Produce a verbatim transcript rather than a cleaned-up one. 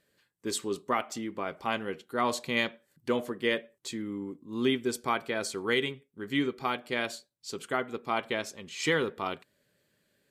This was brought to you by Pine Ridge Grouse Camp. Don't forget to leave this podcast a rating, review the podcast, subscribe to the podcast, and share the podcast.